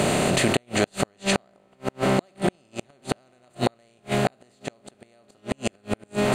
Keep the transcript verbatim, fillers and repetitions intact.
too dangerous for his child. Like me, he hopes to earn enough money at this job to be able to leave and move